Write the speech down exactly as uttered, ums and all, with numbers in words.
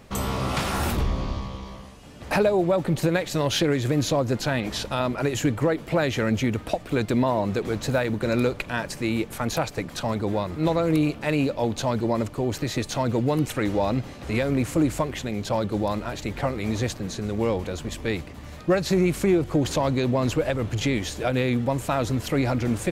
Hello and welcome to the next in our series of Inside the Tanks, um, and it's with great pleasure and due to popular demand that we're, today we're going to look at the fantastic Tiger One. Not only any old Tiger One, of course, this is Tiger one thirty-one, the only fully functioning Tiger One actually currently in existence in the world as we speak. Relatively few, of course, Tiger Ones were ever produced, only one thousand three hundred fifty